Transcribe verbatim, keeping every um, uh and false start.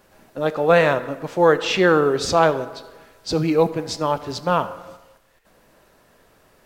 And like a lamb before its shearer is silent, so he opens not his mouth.